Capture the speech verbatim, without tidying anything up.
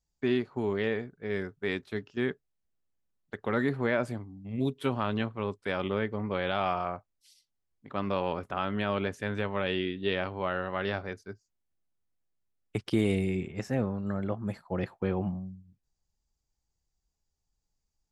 Sí, jugué. Eh, de hecho, que recuerdo que jugué hace muchos años, pero te hablo de cuando era, de cuando estaba en mi adolescencia, por ahí llegué a jugar varias veces. Es que ese es uno de los mejores juegos